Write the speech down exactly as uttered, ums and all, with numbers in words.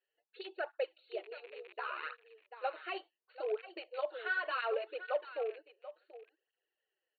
พี่จะไปเขียนรีวิวด่าแล้วให้ศูนย์ติดลบห้าดาวเลยติดลบศูนย์ติดลบศูนย์